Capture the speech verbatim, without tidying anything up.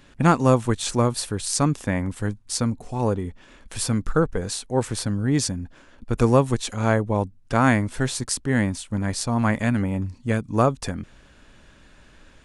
and not love which loves for something, for some quality, for some purpose, or for some reason, but the love which I, while dying, first experienced when I saw my enemy and yet loved him.